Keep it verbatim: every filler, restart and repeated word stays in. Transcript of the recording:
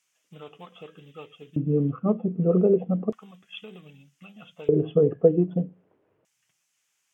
Миротворцы Организации Объединенных Наций подвергались нападкам и преследованиям, но не оставили своих позиций.